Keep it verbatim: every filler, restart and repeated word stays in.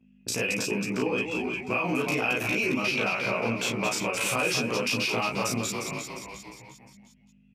Settings unten durch. Warum wird die AfD immer stärker und was läuft falsch in deutschen Staaten?